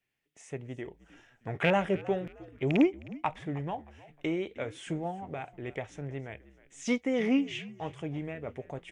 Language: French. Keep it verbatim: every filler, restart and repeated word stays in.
cette vidéo? Donc la réponse est oui, absolument. Et euh, souvent, bah, les personnes disent, mais si tu es riche, entre guillemets, bah, pourquoi tu